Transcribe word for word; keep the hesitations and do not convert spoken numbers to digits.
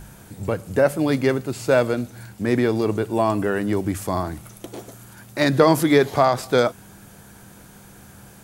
But definitely give it to seven, maybe a little bit longer, and you'll be fine. And don't forget pasta.